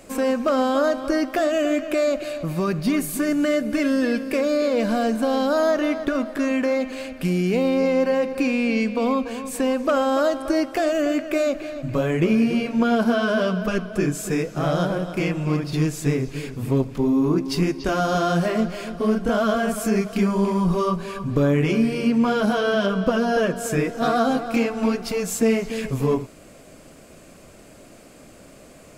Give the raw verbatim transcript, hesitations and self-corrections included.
से बात करके वो जिसने दिल के हजार टुकड़े किए, रकीबों से बात करके बड़ी मोहब्बत से आके मुझसे वो पूछता है उदास क्यों हो। बड़ी मोहब्बत से आके मुझसे वो